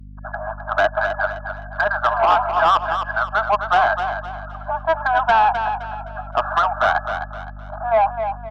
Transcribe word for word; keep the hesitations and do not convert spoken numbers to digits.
That is a lucky option, isn't it? What's that? It's a film back. A film back. Yeah.